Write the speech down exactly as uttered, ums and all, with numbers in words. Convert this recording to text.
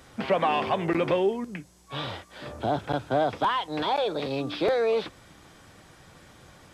from our humble abode. Fighting aliens sure is